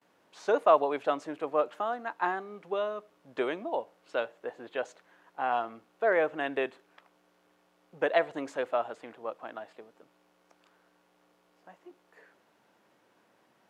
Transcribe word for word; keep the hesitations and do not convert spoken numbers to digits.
So far what we've done seems to have worked fine, and we're doing more. So this is just um, very open-ended, but everything so far has seemed to work quite nicely with them. So I think